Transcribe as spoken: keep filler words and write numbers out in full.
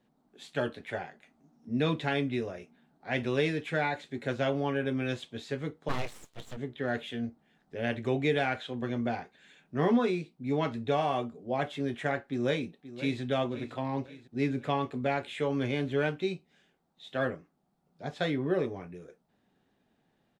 start the track. No time delay. I delay the tracks because I wanted them in a specific place, specific direction. Then I had to go get Axel, bring him back. Normally, you want the dog watching the track be laid. Be laid. Tease the dog with the Kong, leave the Kong, come back, show him the hands are empty, start him. That's how you really want to do it.